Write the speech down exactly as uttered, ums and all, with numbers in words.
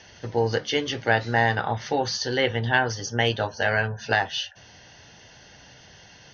that gingerbread men are forced to live in houses made of their own flesh.